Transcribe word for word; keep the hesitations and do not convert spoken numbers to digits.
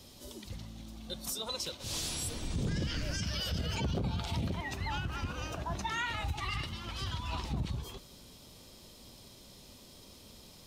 普通の話だった。